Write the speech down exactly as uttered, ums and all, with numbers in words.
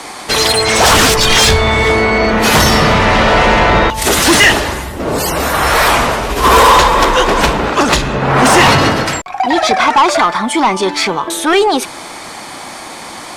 你只派白小棠去拦截赤王，所以你才。